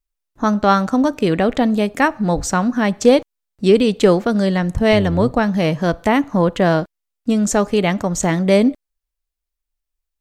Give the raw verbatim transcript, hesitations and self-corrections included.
Hoàn toàn không có kiểu đấu tranh giai cấp một sống hai chết. Giữa địa chủ và người làm thuê ừ. là mối quan hệ hợp tác hỗ trợ. Nhưng sau khi Đảng Cộng sản đến,